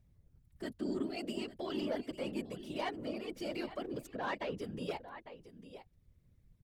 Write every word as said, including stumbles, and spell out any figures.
कतूरुएं दी भोली हरकतें गी दिक्खियै मेरे चेह्रे उप्पर मुस्कराहट आई जंदी ऐ।